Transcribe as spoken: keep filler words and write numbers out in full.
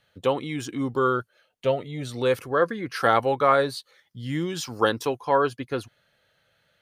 Don't use Uber, don't use Lyft. Wherever you travel, guys, use rental cars because